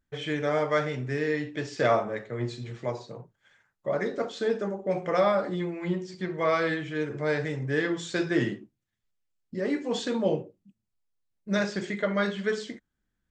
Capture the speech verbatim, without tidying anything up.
girar, vai render I P C A, né, que é o índice de inflação. quarenta por cento eu vou comprar em um índice que vai, vai render o C D I. E aí você, né, você fica mais diversificado.